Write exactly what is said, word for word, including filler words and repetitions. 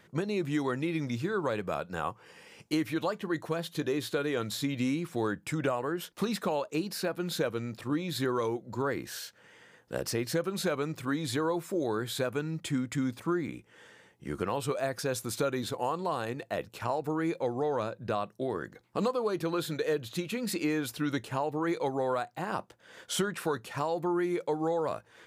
many of you are needing to hear right about now. If you'd like to request today's study on C D for two dollars, please call eight seven seven, three zero, GRACE. That's eight seven seven, three zero four, seven two two three. You can also access the studies online at calvary aurora dot org. Another way to listen to Ed's teachings is through the Calvary Aurora app. Search for Calvary Aurora.